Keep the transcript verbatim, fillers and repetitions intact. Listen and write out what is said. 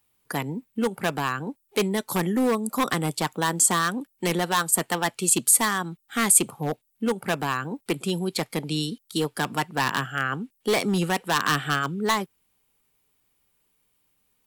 กันหลวงพระบางเป็นนครหลวงของอาณาจักรล้านช้างในระหว่างศตวรรษที่สิบสาม ห้าสิบหกหลวงพระบางเป็นที่รู้จักกันดีเกี่ยวกับวัดวาอาหามและมีวัดวาอาหามหลาย